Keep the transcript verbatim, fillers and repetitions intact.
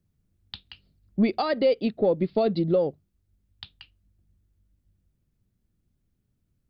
We all dey equal before the law.